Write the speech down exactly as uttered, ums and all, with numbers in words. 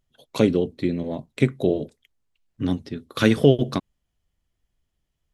北海道っていうのは結構、なんていうか、開放感